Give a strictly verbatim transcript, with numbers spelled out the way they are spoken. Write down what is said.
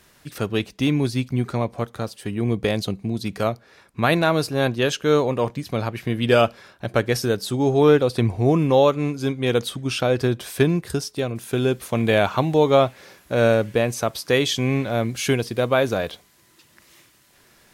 Musikfabrik, dem Musik-Newcomer-Podcast für junge Bands und Musiker. Mein Name ist Lennart Jeschke und auch diesmal habe ich mir wieder ein paar Gäste dazugeholt. Aus dem hohen Norden sind mir dazugeschaltet Finn, Christian und Philipp von der Hamburger äh, Band Substation. Ähm, schön, dass ihr dabei seid.